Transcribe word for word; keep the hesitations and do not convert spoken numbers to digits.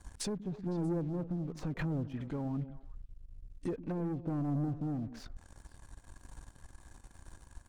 So just now you have nothing but psychology to go on, yet now you've gone on mathematics.